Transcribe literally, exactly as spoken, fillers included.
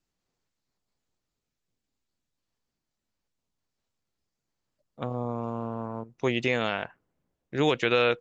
嗯，不一定哎。如果觉得